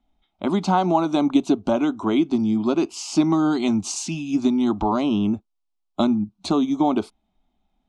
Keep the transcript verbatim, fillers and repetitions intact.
Every time one of them gets a better grade than you, let it simmer and seethe in your brain until you go into